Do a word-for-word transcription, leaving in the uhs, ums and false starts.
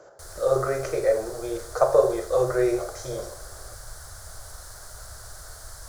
Earl Grey cake and with coupled with Earl Grey tea.